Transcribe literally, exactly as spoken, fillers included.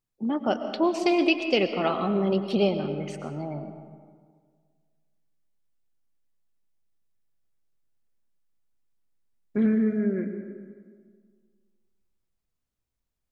なんか、統制できてるからあんなに綺麗なんですかね。うーん。